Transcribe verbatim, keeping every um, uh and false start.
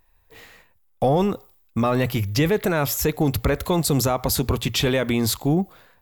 On mal nejakých devätnásť sekúnd pred koncom zápasu proti Čeliabinsku